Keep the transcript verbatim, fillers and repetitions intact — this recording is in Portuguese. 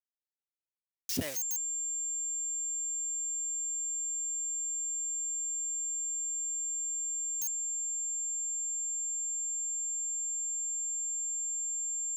Certo.